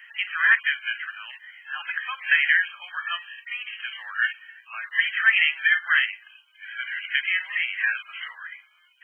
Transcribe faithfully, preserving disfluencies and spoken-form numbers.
interactive metronome, helping some Mainers overcome speech disorders by retraining their brains. News Center's Vivian Lee has the story.